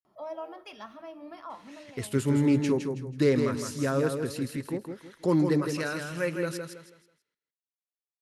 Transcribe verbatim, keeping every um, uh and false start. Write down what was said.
Esto es un nicho demasiado específico, con demasiadas reglas